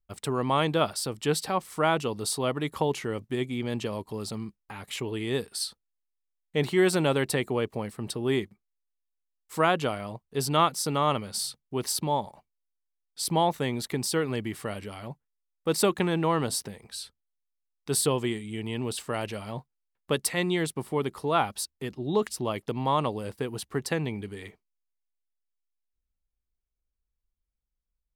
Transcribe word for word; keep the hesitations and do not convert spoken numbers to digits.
to remind us of just how fragile the celebrity culture of big evangelicalism actually is. And here's another takeaway point from Talib. Fragile is not synonymous with small. Small things can certainly be fragile, but so can enormous things. The Soviet Union was fragile, but ten years before the collapse, it looked like the monolith it was pretending to be.